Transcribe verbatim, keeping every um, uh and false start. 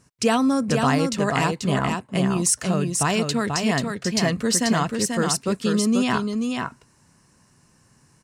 Download the Download Viator, the Viator app, now app and now use code Viator ten for ten percent off your first booking in the app.